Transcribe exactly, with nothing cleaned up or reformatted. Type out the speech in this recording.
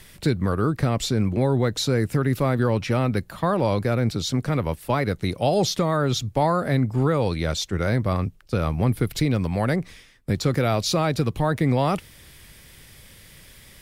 Murder. Cops in Warwick say thirty-five-year-old John DiCarlo got into some kind of a fight at the All-Stars Bar and Grill yesterday about uh, one fifteen in the morning. They took it outside to the parking lot.